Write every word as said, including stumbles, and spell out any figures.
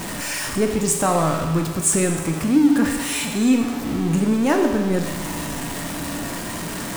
Я перестала быть пациенткой клиников, и для меня, например,